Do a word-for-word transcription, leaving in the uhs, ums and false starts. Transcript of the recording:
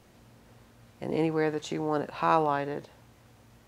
and anywhere that you want it highlighted,